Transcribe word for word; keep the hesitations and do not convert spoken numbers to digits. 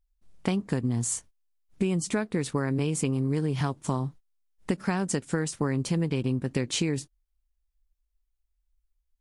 Thank goodness. The instructors were amazing and really helpful. The crowds at first were intimidating, but their cheers